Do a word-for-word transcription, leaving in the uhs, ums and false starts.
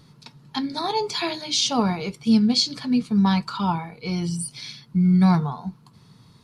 I'm not entirely sure if the emission coming from my car is normal.